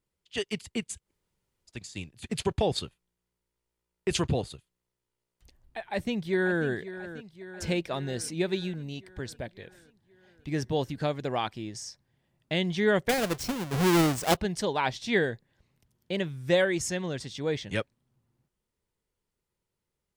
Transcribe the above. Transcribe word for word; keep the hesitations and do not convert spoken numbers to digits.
it's it's scene. It's, it's repulsive. It's repulsive. I think your, I think your, I think your take on this, you have a unique perspective because both you cover the Rockies and you're a fan of a team who is, up until last year, in a very similar situation. Yep.